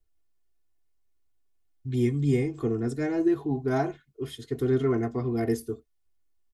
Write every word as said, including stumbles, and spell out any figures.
Bien, bien, con unas ganas de jugar. Uf, es que tú eres re buena para jugar esto.